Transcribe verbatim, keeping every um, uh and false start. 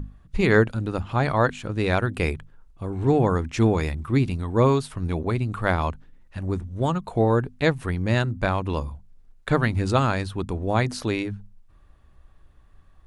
appeared under the high arch of the outer gate, a roar of joy and greeting arose from the waiting crowd, and with one accord every man bowed low, covering his eyes with the wide sleeve